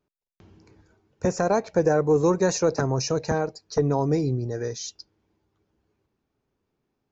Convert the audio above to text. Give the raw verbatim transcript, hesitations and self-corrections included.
پسرک پدربزرگش را تماشا کرد که نامهای مینوشت.